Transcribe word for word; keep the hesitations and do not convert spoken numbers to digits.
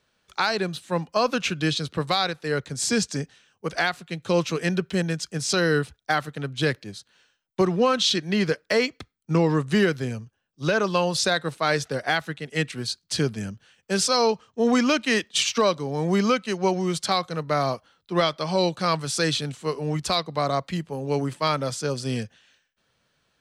items from other traditions provided they are consistent with African cultural independence and serve African objectives. But one should neither ape nor revere them, let alone sacrifice their African interests to them. And so when we look at struggle, when we look at what we was talking about throughout the whole conversation, for when we talk about our people and what we find ourselves in,